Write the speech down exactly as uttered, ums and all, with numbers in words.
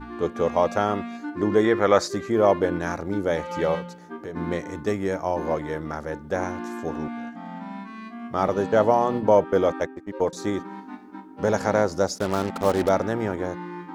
دکتر حاتم لوله پلاستیکی را به نرمی و احتیاط به معده آقای مودت فرو برد. مرد جوان با بلا تکلیفی پرسید: بالاخره از دست من کاری بر نمی آید؟